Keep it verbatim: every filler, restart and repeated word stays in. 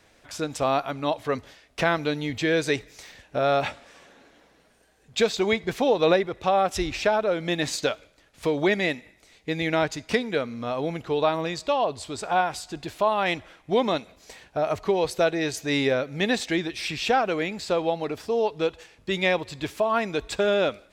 accent. I, I'm not from Camden, New Jersey. Uh, just a week before, the Labour Party shadow minister for women in the United Kingdom, a woman called Annalise Dodds, was asked to define woman. Uh, of course, that is the uh, ministry that she's shadowing, so one would have thought that being able to define the term